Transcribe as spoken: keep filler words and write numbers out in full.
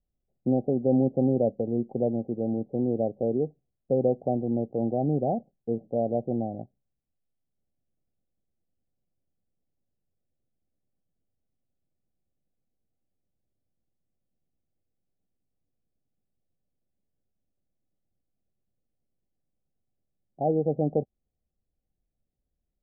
No soy de mucho mirar películas, no soy de mucho mirar series, pero cuando me pongo a mirar es toda la semana. Ay, esas son